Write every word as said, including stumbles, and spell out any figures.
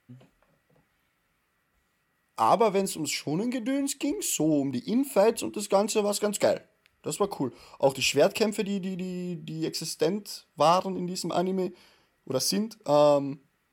Aber wenn es ums Schonengedöns ging, so um die Infights und das Ganze, war es ganz geil. Das war cool. Auch die Schwertkämpfe, die, die, die, die existent waren in diesem Anime oder sind, ähm,